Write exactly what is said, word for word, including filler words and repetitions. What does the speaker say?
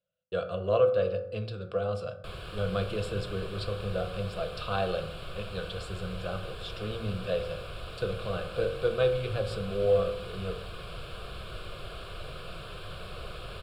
you know, a lot of data into the browser. You know, my guess is we're, we're talking about things like tiling, you know, just as an example, streaming data to the client. But but maybe you have some more, you know,